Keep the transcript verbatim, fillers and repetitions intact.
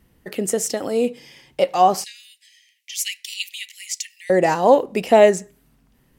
consistently. It also just like gave me a place to nerd out because